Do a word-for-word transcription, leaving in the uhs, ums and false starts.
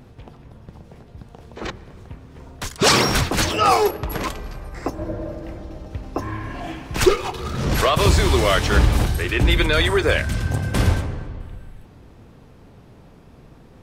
Bravo Zulu, Archer. They didn't even know you were there.